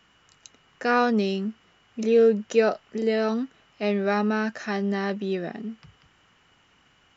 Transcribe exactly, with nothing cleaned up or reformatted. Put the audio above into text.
Gao Ning Liew Geok Leong and Rama Kannabiran